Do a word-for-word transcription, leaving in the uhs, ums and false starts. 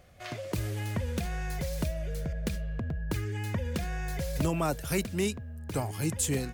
Nomade rythmique, ton rituel